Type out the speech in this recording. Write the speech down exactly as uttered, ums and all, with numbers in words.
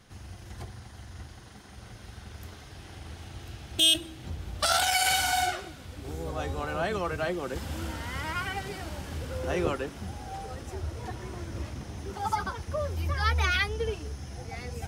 Oh, I got it, I got it, I got it. I got it. It got angry.